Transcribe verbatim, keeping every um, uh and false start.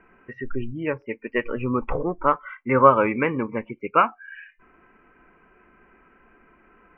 ce que je dis, hein, c'est peut-être, je me trompe, hein, l'erreur est humaine, ne vous inquiétez pas.